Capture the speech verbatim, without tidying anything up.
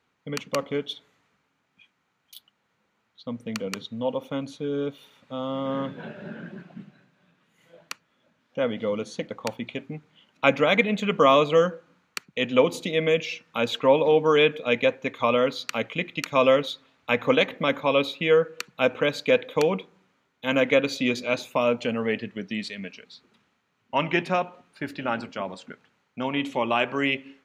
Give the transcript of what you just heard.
image bucket, something that is not offensive. Uh, there we go, let's take the coffee kitten. I drag it into the browser, it loads the image, I scroll over it, I get the colors, I click the colors, I collect my colors here, I press get code, and I get a C S S file generated with these images. On GitHub, fifty lines of JavaScript. No need for a library,